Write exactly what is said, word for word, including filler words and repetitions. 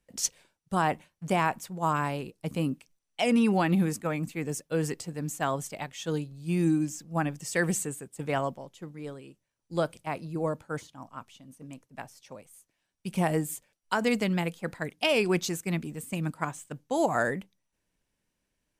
But that's why I think anyone who is going through this owes it to themselves to actually use one of the services that's available to really look at your personal options and make the best choice. Because other than Medicare Part A, which is going to be the same across the board,